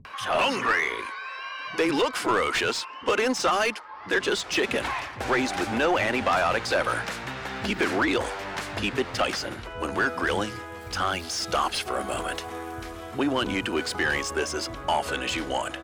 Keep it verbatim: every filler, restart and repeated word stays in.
Hungry! They look ferocious, but inside, they're just chicken, raised with no antibiotics ever. Keep it real. Keep it Tyson. When we're grilling, time stops for a moment. We want you to experience this as often as you want.